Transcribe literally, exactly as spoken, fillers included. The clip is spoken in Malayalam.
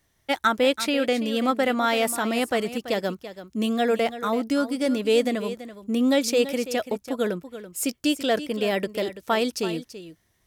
അപേക്ഷയുടെ നിയമപരമായ സമയപരിധിക്കകം നിങ്ങളുടെ ഔദ്യോഗിക നിവേദനവും നിങ്ങൾ ശേഖരിച്ച ഒപ്പുകളും സിറ്റി ക്ലർക്കിന്റെ അടുക്കൽ ഫയൽ ചെയ്യൂ.